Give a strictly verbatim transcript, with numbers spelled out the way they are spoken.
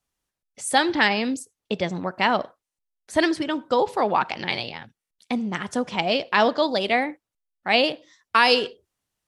Sometimes it doesn't work out. Sometimes we don't go for a walk at nine a.m. and that's okay. I will go later, right? I